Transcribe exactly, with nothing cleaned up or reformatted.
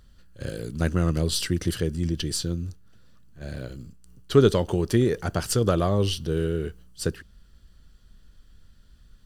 euh, Nightmare on Elm Street, les Freddy, les Jason. Euh, toi, de ton côté, à partir de l'âge de sept huit